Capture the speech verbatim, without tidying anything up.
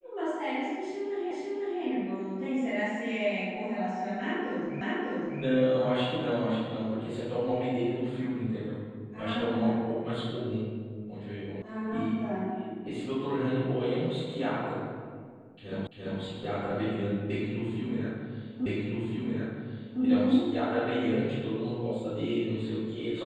Tem uma série que se chama chama Hannibal, não tem? Será se é correlacionado? Nado? Não, acho que não, acho que não, porque esse é até o nome dele no filme, entendeu? Acho que é um nome um Ah, pouco mais comum, onde eu... ah, E tá. esse doutor Hannibal aí é um psiquiatra, ele é um psiquiatra brilhante dentro do filme, né? Dentro do filme, né? Ele é um Uhum. psiquiatra brilhante, todo mundo gosta dele, não sei o quê.